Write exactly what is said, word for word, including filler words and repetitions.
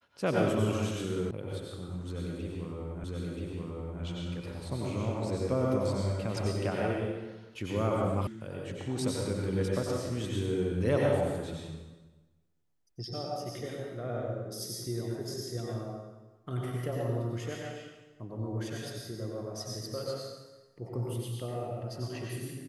Ça, la chose juste, euh, parce que vous allez vivre, euh, vous allez vivre euh, H vingt-quatre ensemble, genre, vous n'êtes pas dans un quinze mètres carrés, tu vois, remarque, euh, du coup, ça vous donne de l'espace et plus de d'air, en fait, aussi. C'est ça, c'est clair. Là, c'était en fait c'était un, un critère dans notre recherche. Enfin, dans nos recherches, c'était d'avoir assez d'espace pour qu'on ne puisse pas, pas se marcher dessus.